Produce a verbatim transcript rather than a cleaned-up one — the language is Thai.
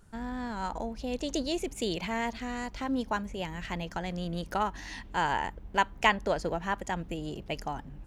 อาโอเคจริงๆยี่สิบสี่ถ้าถ้าถ้ามีความเสี่ยงอะค่ะในกรณีนี้ก็เอ่อรับการตรวจสุขภาพประจำปีไปก่อน